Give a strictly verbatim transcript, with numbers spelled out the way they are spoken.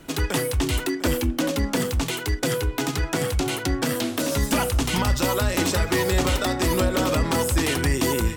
Majala e chabini batati nwela ba masibi